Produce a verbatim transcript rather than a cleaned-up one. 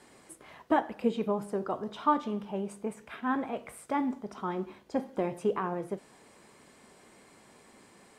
But because you've also got the charging case, this can extend the time to thirty hours of